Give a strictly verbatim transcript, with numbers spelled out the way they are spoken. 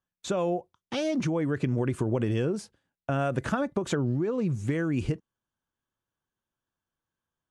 So I enjoy Rick and Morty for what it is. Uh, the comic books are really very hit.